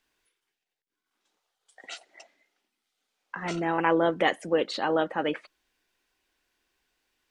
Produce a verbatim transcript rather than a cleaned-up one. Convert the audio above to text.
I know, and I love that switch. I loved how they